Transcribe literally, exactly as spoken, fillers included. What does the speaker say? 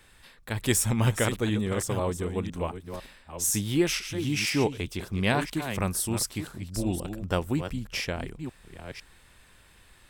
как и сама карта Universal Audio Vol два. Съешь еще этих мягких французских булок, да выпей чаю.